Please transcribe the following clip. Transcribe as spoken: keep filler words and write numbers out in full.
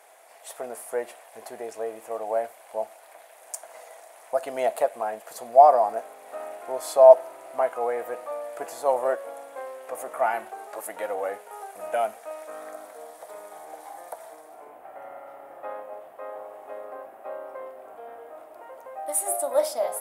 just put it in the fridge, and two days later you throw it away. Well, lucky me, I kept mine. Put some water on it, a little salt, microwave it, put this over it. Perfect crime, perfect getaway. I'm done. This is delicious.